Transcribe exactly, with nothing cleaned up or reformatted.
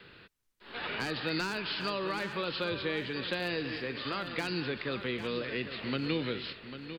As the National Rifle Association says, it's not guns that kill people, it's maneuvers. Maneu-